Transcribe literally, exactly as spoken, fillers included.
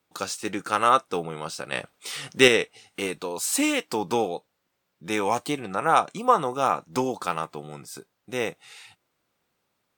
化してるかなと思いましたね。で、えっと、静と動で分けるなら、今のが動かなと思うんです。で、